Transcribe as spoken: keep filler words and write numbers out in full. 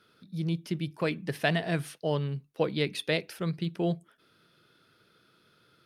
you need to be quite definitive on what you expect from people.